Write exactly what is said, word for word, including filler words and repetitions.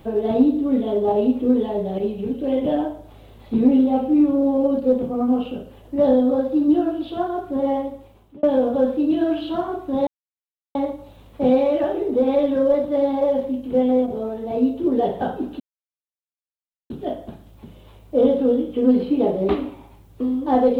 Lähitu ja lähitu ja lähitu era Julia plus de branches, le rossignol chantait, le rossignol chantait, et le l'oiseau si clair, lähitu la lähitu. Et je me suis avec, avec